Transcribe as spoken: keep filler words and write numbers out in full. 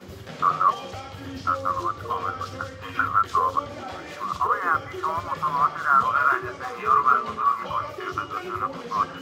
آقای عبدی شما مطالعات در واقع رجستانی ها رو برگزار می‌کنید توی فدراسیون فوتبال.